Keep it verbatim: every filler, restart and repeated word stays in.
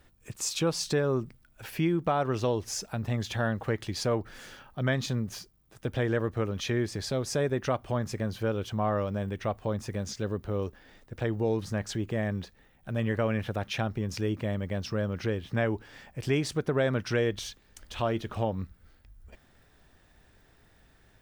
it's just still a few bad results and things turn quickly. So I mentioned that they play Liverpool on Tuesday. So say they drop points against Villa tomorrow and then they drop points against Liverpool. They play Wolves next weekend and then you're going into that Champions League game against Real Madrid. Now, at least with the Real Madrid tie to come,